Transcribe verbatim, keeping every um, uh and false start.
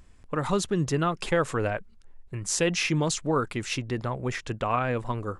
But her husband did not care for that, and said she must work if she did not wish to die of hunger.